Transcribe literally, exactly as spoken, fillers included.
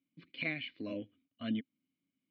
cash flow on your